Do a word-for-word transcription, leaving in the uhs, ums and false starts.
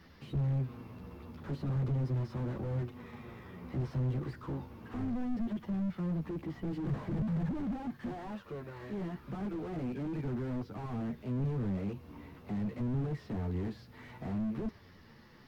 She had personal ideas, and I saw that word, and decided it was cool. I'm going to the town for all the big decisions. I asked her about it. Yeah. By the way, Indigo Girls are Amy Ray and Emily Salyers, and this